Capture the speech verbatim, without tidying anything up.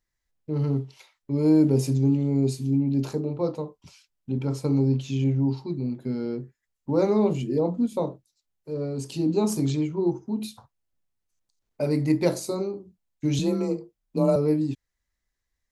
Mhm. Ouais, bah c'est devenu, c'est devenu des très bons potes, hein, les personnes avec qui j'ai joué au foot. Donc, euh, ouais, non, j- et en plus, hein, euh, ce qui est bien, c'est que j'ai joué au foot avec des personnes que j'aimais dans la vraie vie.